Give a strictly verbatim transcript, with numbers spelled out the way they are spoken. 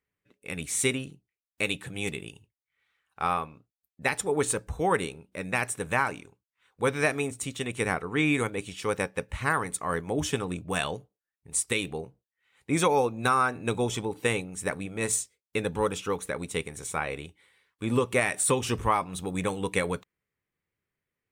any city, any community. Um, that's what we're supporting, and that's the value. Whether that means teaching a kid how to read or making sure that the parents are emotionally well and stable, these are all non-negotiable things that we miss in the broader strokes that we take in society. We look at social problems, but we don't look at what